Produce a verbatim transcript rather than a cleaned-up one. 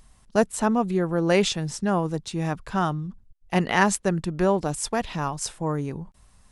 Let some of your relations know that you have come, and ask them to build a sweat house for you.